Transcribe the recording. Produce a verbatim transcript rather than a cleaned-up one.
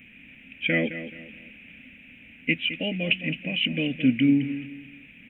So it's almost impossible to do